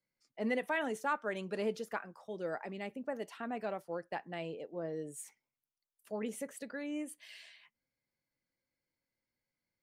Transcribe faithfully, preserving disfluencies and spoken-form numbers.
And then it finally stopped raining, but it had just gotten colder. I mean, I think by the time I got off work that night, it was forty-six degrees.